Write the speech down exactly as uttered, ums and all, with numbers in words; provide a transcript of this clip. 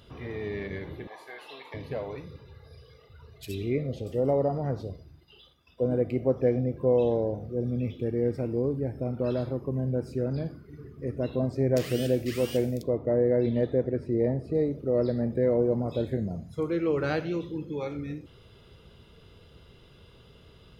que tiene su vigencia hoy. Sí, nosotros elaboramos eso. Con el equipo técnico del Ministerio de Salud ya están todas las recomendaciones. Está a consideración el equipo técnico acá de Gabinete de Presidencia y probablemente hoy vamos a estar firmando. Sobre el horario puntualmente.